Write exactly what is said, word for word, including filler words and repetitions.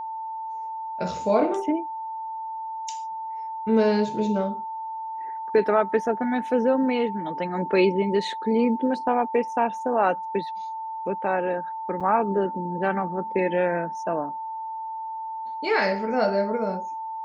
a reforma, Sim. mas, mas não. Porque eu estava a pensar também fazer o mesmo. Não tenho um país ainda escolhido, mas estava a pensar, sei lá, depois vou estar eh, reformada, já não vou ter, eh, sei lá. Yeah, é verdade, é verdade.